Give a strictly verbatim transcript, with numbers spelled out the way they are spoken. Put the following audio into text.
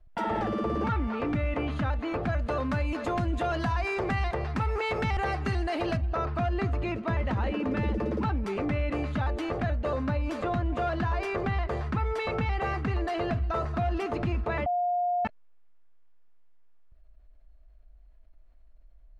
Mummy मेरी शादी कर दो मई जून जुलाई में, मम्मी मेरा दिल नहीं लगता कॉलेज की पढ़ाई में। मम्मी मेरी शादी कर दो मई जून जुलाई में, मम्मी मेरा दिल नहीं लगता कॉलेज की पढ़ाई।